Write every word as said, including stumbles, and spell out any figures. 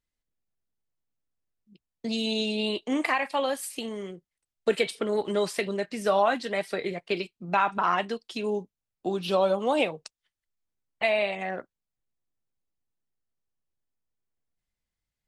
E um cara falou assim porque, tipo, no no segundo episódio, né, foi aquele babado que o o Joel morreu. Eh